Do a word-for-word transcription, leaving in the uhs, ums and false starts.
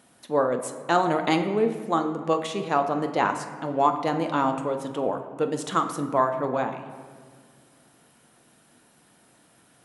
words, Eleanor angrily flung the book she held on the desk and walked down the aisle towards the door, but Miss Thompson barred her way.